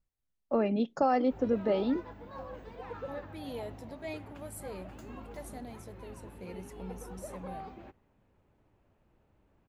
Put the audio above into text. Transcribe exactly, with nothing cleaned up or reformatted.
Oi, Nicole, tudo bem? Oi, Bia, tudo bem com você? Como que tá sendo aí sua terça-feira, esse começo de semana?